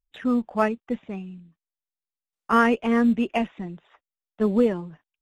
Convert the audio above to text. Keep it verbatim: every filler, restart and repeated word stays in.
two quite the same. I am the essence, the will,